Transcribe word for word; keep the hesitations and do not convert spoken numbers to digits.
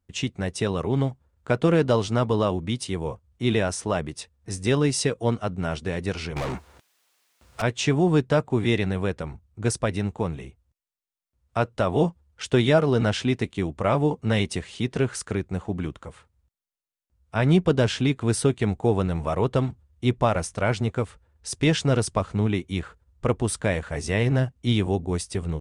получить на тело руну, которая должна была убить его или ослабить, сделайся он однажды одержимым. Отчего вы так уверены в этом, господин Конлей? От того, что ярлы нашли таки управу на этих хитрых скрытных ублюдков. Они подошли к высоким кованым воротам, и пара стражников спешно распахнули их, пропуская хозяина и его гостя внутрь.